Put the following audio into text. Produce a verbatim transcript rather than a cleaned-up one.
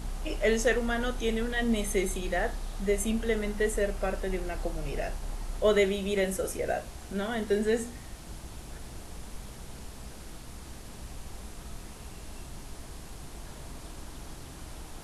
El ser humano tiene una necesidad de simplemente ser parte de una comunidad o de vivir en sociedad, ¿no? Entonces,